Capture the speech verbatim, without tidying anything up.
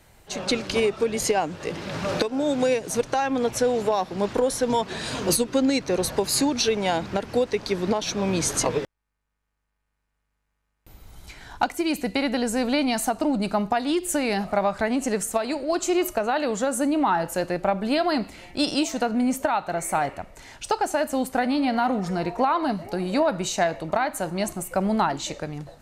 Тільки поліціянти. Тому ми звертаємо на це увагу. Ми просимо зупинити розповсюдження наркотиків в нашому місті. Активисты передали заявление сотрудникам полиции. Правоохранители, в свою очередь, сказали, уже занимаются этой проблемой и ищут администратора сайта. Что касается устранения наружной рекламы, то ее обещают убрать совместно с коммунальщиками.